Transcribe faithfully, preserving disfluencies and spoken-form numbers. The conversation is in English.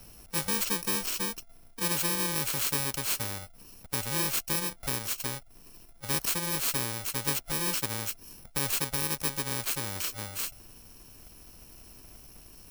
Because of this shit, it is only necessary to say that he is still a pastor, vexing the souls of his parishioners by sabbatical denunciations.